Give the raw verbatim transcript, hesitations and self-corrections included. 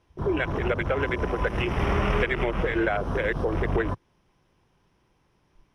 Lamentablemente pues aquí tenemos las eh, consecuencias.